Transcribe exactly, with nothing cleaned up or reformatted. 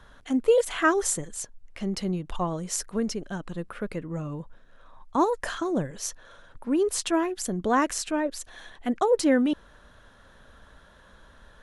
And these houses, continued Polly, squinting up at a crooked row, all colors, green stripes and black stripes, and oh dear me,